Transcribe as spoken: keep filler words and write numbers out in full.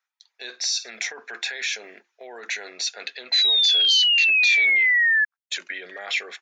its interpretation, origins, and influences continue to be a matter of